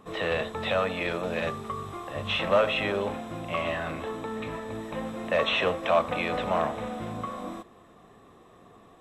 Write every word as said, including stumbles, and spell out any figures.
to tell you that, that she loves you and that she'll talk to you tomorrow.